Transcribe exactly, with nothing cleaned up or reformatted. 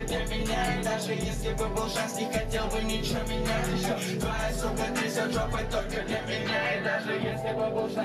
Для меня, и даже если бы был шанс, не хотел бы ничего менять еще. Твоя сука трясет жопой только для меня, и даже если бы был шанс.